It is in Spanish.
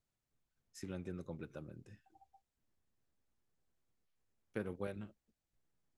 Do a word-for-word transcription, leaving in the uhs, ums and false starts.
Sí, lo entiendo completamente. Pero bueno,